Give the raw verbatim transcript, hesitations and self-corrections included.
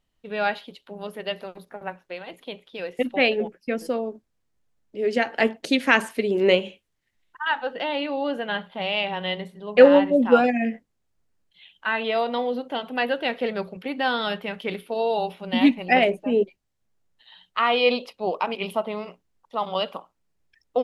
Eu acho que, tipo, você deve ter uns casacos bem mais quentes que eu, esses Eu tenho, popons. porque eu sou. Eu já. Aqui faz frio, né? Ah, você, é, eu uso na serra, né, nesses Eu lugares e uso, tal. é. Aí eu não uso tanto, mas eu tenho aquele meu compridão, eu tenho aquele fofo, né, aquele da É, sim. sexta-feira. Aí ele, tipo, amiga, ele só tem um, sei lá, um moletom.